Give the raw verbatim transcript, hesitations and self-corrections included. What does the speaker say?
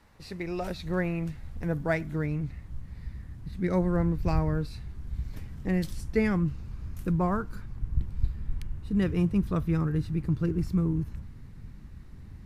It should be lush green and a bright green. It should be overrun with flowers. And its stem, the bark, shouldn't have anything fluffy on it. It should be completely smooth.